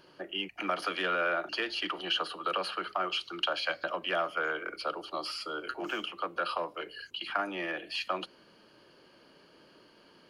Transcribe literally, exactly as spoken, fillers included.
I bardzo wiele dzieci, również osób dorosłych ma już w tym czasie objawy zarówno z głównych dróg oddechowych, kichanie, świąt.